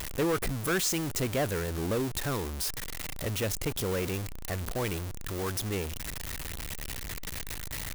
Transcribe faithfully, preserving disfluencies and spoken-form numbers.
They were conversing together in low tones, and gesticulating and pointing towards me.